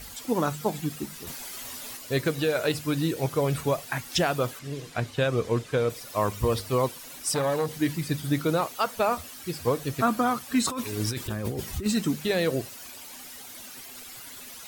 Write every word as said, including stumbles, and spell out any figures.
pour la force du truc. Quoi. Et comme dit Icebody, encore une fois, A C A B à fond, A C A B, all cops are bastards. C'est vraiment tous les flics, c'est tous des connards, à part Chris Rock, effectivement. À part Chris Rock. Euh, Zeki. Un héros. Et c'est tout. Qui est un héros.